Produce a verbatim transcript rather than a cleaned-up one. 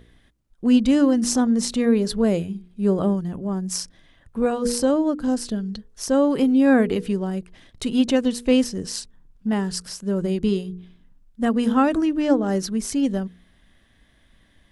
We do, in some mysterious way, you'll own at once, grow so accustomed, so inured, if you like, to each other's faces, masks though they be, that we hardly realize we see them.